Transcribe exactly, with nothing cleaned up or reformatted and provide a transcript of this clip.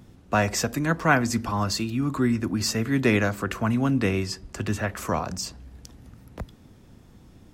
By accepting our privacy policy, you agree that we save your data for twenty-one days to detect frauds.